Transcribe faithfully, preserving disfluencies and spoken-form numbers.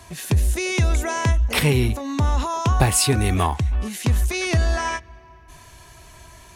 Créer passionnément.